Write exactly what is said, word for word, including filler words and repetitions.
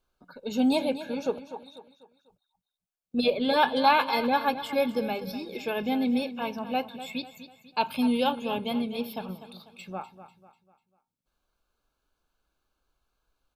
Je n'irai plus, je mais là, là, à l'heure actuelle de ma vie, j'aurais bien aimé, par exemple, là, tout de suite, après New York, j'aurais bien aimé faire Londres, tu vois.